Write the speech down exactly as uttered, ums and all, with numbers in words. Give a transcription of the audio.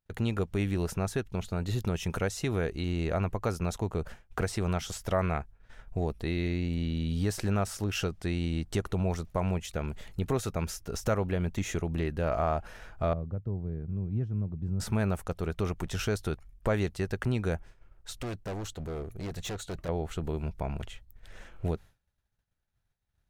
Книга появилась на свет, потому что она действительно очень красивая, и она показывает, насколько красива наша страна. Вот, и если нас слышат, и те, кто может помочь, там, не просто там ста рублями, тысячу рублей, да, а, а готовые, ну, есть же много бизнесменов, которые тоже путешествуют. Поверьте, эта книга стоит того, чтобы, и этот человек стоит того, чтобы ему помочь. Вот.